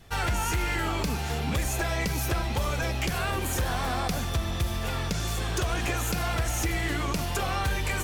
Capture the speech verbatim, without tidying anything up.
Мы стоим с тобой до конца.